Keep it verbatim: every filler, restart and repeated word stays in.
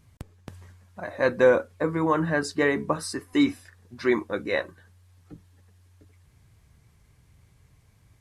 I had the "everyone has Gary Busey Thief" dream again.